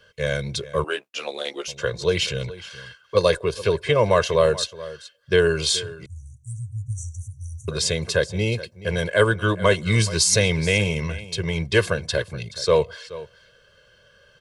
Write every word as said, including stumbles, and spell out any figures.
and original language translation. But like with Filipino martial arts, there's the same technique, and then every group might use the same name to mean different techniques. So